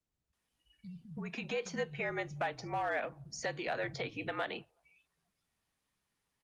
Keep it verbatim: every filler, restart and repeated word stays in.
"We could get to the pyramids by tomorrow," said the other, taking the money.